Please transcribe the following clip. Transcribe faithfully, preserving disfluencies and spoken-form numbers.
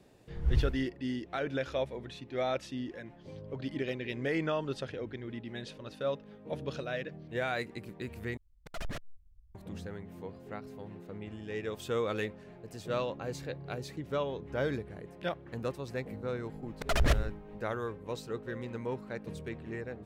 Weet je wel, die, die uitleg gaf over de situatie en ook die iedereen erin meenam. Dat zag je ook in hoe die, die mensen van het veld afbegeleiden. Ja, ik, ik, ik weet nog toestemming voor gevraagd van familieleden of zo. Alleen, het is wel, hij, sch hij schiep wel duidelijkheid. Ja. En dat was denk ik wel heel goed. En, uh, daardoor was er ook weer minder mogelijkheid tot speculeren.